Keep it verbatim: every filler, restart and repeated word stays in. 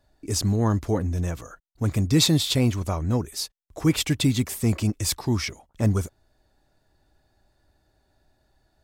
is more important than ever. When conditions change without notice, quick strategic thinking is crucial. And with